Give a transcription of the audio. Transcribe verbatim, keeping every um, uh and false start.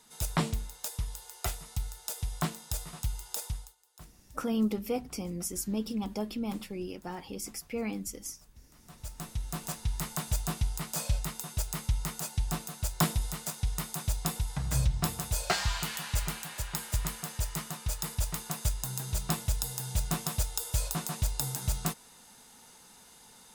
Claimed Victims is making a documentary about his experiences.